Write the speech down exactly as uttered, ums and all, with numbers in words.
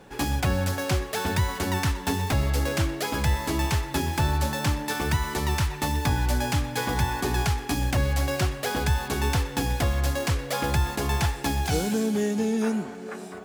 Tönü menün